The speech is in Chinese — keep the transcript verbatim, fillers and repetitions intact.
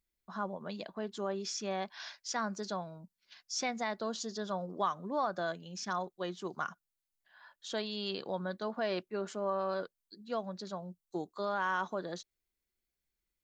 的话，我们也会做一些像这种，现在都是这种网络的营销为主嘛，所以我们都会比如说用这种谷歌啊，或者是